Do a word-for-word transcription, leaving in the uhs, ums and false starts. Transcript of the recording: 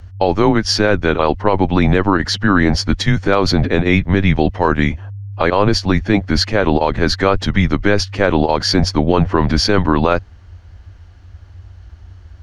Although it's sad that I'll probably never experience the two thousand eight Medieval Party, I honestly think this catalog has got to be the best catalog since the one from December last